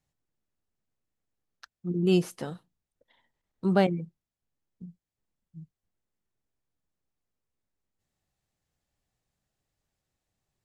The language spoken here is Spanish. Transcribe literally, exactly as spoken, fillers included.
Listo. Bueno,